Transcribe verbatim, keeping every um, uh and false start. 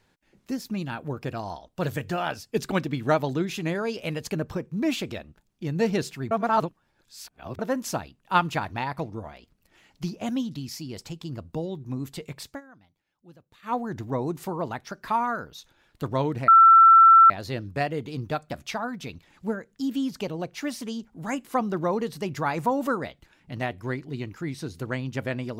This may not work at all, but if it does, it's going to be revolutionary, and it's going to put Michigan in the history of insight. I'm John McElroy. The M E D C is taking a bold move to experiment with a powered road for electric cars. The road has has embedded inductive charging, where E Vs get electricity right from the road as they drive over it, and that greatly increases the range of any